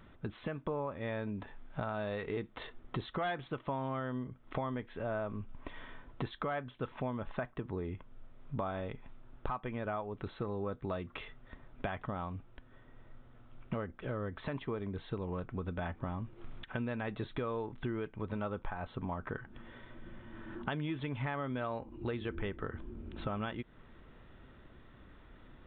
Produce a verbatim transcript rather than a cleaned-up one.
It's simple, and uh, it describes the form form ex um, describes the form effectively by popping it out with a silhouette-like background, or or accentuating the silhouette with a background, and then I just go through it with another pass of marker. I'm using Hammermill laser paper, so I'm not using